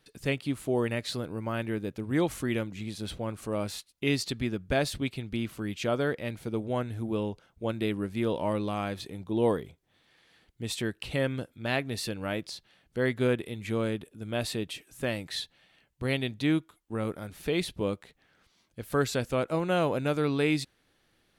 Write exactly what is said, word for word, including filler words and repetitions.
Thank you for an excellent reminder that the real freedom Jesus won for us is to be the best we can be for each other and for the one who will one day reveal our lives in glory. Mister Kim Magnuson writes, very good, enjoyed the message, thanks. Brandon Duke wrote on Facebook, at first I thought, oh no, another lazy...